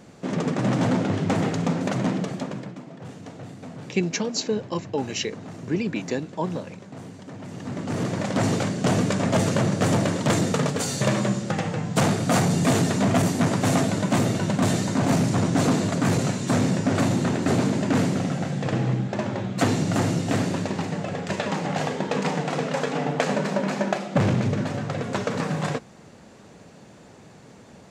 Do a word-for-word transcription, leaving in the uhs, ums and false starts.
Can transfer of ownership really be done online?